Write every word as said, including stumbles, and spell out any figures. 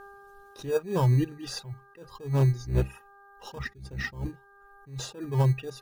qui avait en mille huit cent quatre-vingt-dix-neuf, proche de sa chambre, une seule grande pièce